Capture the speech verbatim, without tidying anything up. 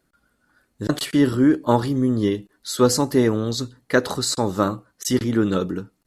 vingt-huit rue Henri Munier, soixante et onze, quatre cent vingt, Ciry-le-Noble